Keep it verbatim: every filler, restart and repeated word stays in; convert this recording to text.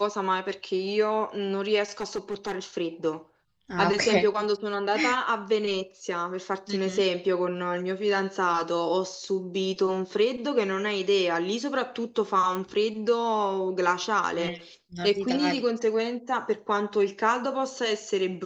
cosa, ma è perché io non riesco a sopportare il freddo. Ah, Ad ok. esempio, quando sono andata a Venezia, per farti un Mhm. esempio, con il mio fidanzato, ho subito un freddo che non hai idea. Lì soprattutto fa un freddo glaciale Mm, Nord e quindi di Italia. conseguenza, per quanto il caldo possa essere